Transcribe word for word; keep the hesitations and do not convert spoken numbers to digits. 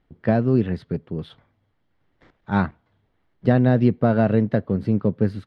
educado y respetuoso. A. Ya nadie paga renta con cinco pesos